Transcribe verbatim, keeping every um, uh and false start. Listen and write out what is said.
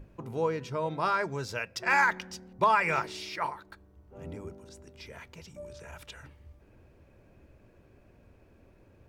voyage home, I was attacked by a shark. I knew it was the jacket he was after.